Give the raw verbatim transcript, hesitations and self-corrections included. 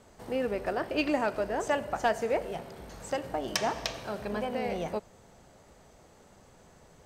ನೀರು ಬೇಕಲ್ಲ ಈಗಲೇ ಹಾಕೋದಾ ಸ್ವಲ್ಪ ಸಾಸಿವೆ ಸ್ವಲ್ಪ ಈಗ ಓಕೆ ಮತ್ತೆ